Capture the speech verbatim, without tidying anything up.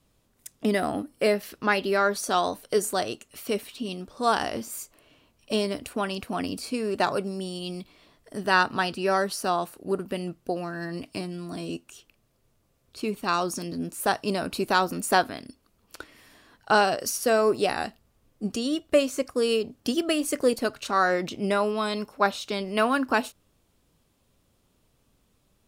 you know, if my D R self is like fifteen plus in twenty twenty-two, that would mean that my D R self would have been born in like two thousand seven, you know, two thousand seven. Uh, so yeah, D basically, D basically took charge. No one questioned, no one questioned.